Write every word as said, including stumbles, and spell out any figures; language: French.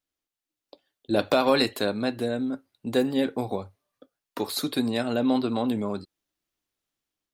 La parole est à Madame Danielle Auroi, pour soutenir l'amendement numéro dix.